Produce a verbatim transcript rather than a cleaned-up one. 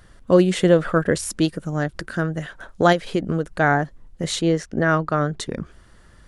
Oh, you should have heard her speak of the life to come, the life hidden with God that she is now gone to.